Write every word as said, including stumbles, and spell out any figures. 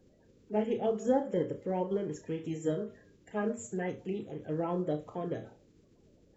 But he observed that the problem is criticism comes nightly and around the corner.